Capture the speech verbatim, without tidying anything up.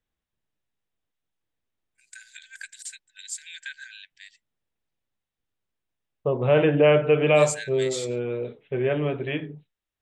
خلي بالك انت خسرت بس عامة انا اللي في بالي. طب هل اللاعب ده بيلعب في اسأل ماشي. في ريال مدريد؟